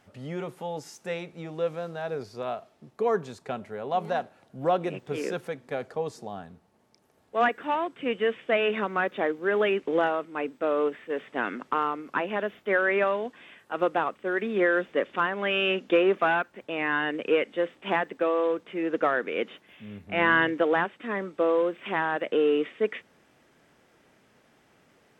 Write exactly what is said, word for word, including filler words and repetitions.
Beautiful state you live in. That is uh, gorgeous country. I love yeah. that rugged Thank Pacific uh, coastline. Well, I called to just say how much I really love my Bose system. Um, I had a stereo of about thirty years that finally gave up, and it just had to go to the garbage. Mm-hmm. And the last time Bose had a six